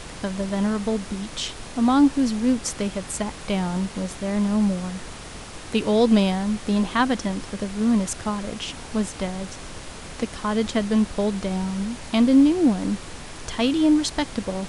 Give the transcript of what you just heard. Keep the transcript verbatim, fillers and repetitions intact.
of the venerable beech, among whose roots they had sat down, was there no more. The old man, the inhabitant of the ruinous cottage, was dead. The cottage had been pulled down, and a new one, tidy and respectable,